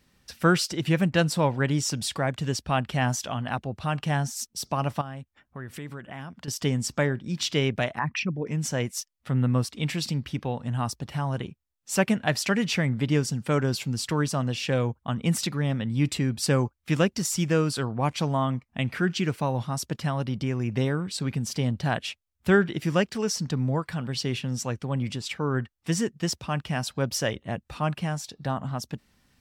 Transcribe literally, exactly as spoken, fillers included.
First, if you haven't done so already, subscribe to this podcast on Apple Podcasts, Spotify, or your favorite app to stay inspired each day by actionable insights from the most interesting people in hospitality. Second, I've started sharing videos and photos from the stories on this show on Instagram and YouTube, so if you'd like to see those or watch along, I encourage you to follow Hospitality Daily there so we can stay in touch. Third, if you'd like to listen to more conversations like the one you just heard, visit this podcast website at podcast dot hospitality.